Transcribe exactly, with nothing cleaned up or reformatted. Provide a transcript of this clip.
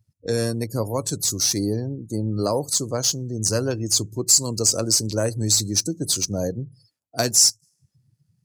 äh, eine Karotte zu schälen, den Lauch zu waschen, den Sellerie zu putzen und das alles in gleichmäßige Stücke zu schneiden, als